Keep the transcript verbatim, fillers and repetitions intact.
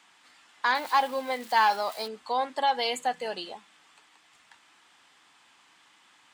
han argumentado en contra de esta teoría.